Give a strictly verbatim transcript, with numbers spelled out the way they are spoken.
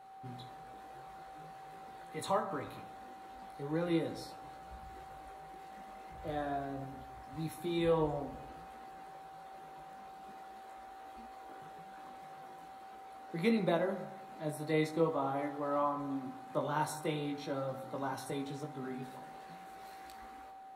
It's heartbreaking. It really is. And we feel we're getting better as the days go by. We're on the last stage of the last stages of grief.